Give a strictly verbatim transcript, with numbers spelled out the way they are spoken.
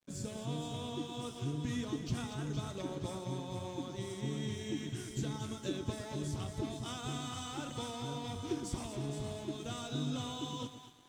بیام کربلا بانی جمع با صفا ارباب سار الله